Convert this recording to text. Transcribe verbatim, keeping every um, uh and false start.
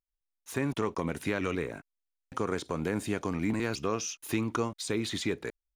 Centro Comercial Olea. Correspondencia con líneas dos, cinco, seis y siete.